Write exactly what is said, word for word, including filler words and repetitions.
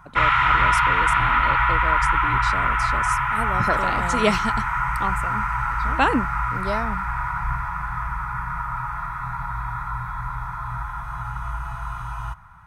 outdoor patio space, and it overlooks the beach, so it's just I love perfect. It. Yeah, awesome, sure. Fun. Yeah.